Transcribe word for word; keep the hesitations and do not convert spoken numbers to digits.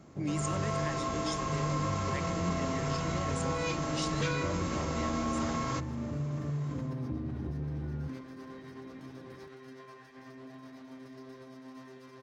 میزان تجدید شده اکنون انرژی اضافی بیشتری را به راه می‌اندازد.